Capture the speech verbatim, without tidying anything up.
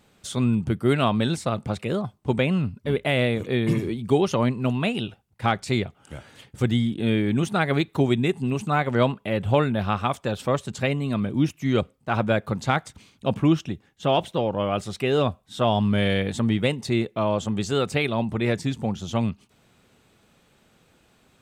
sådan begynder at melde sig et par skader på banen af øh, i gåseøjne normal karakter. Ja. Fordi øh, nu snakker vi ikke covid nitten, nu snakker vi om, at holdene har haft deres første træninger med udstyr, der har været kontakt, og pludselig så opstår der jo altså skader, som, øh, som vi er vant til, og som vi sidder og taler om på det her tidspunkt i sæsonen.